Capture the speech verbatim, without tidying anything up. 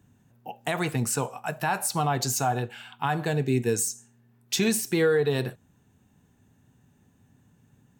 everything. So that's when I decided I'm going to be this two-spirited